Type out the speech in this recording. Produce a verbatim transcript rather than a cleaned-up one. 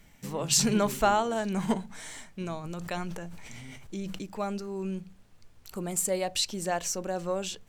voz, não fala, não, não, não canta. E, e quando comecei a pesquisar sobre a voz,